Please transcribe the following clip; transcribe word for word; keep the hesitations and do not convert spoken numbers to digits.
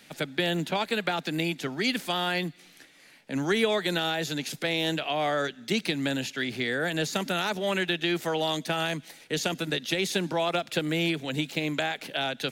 I've been talking about the need to redefine and reorganize and expand our deacon ministry here. And it's something I've wanted to do for a long time. It's something that Jason brought up to me when he came back uh, to